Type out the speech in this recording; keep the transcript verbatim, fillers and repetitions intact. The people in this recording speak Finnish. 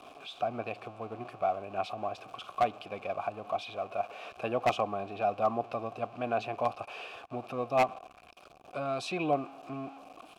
tai en mä tiedä, voiko nykypäivänä enää samaistua, koska kaikki tekee vähän joka sisältöä, tai joka someen sisältöä, mutta tot, ja mennään siihen kohta. Mutta tota, ää, silloin mm,